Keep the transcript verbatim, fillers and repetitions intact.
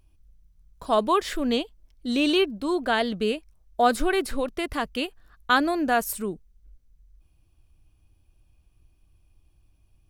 খবর শুনে লিলির দুগাল বেয়ে অঝোরে ঝরতে থাকে আনন্দাশ্রু।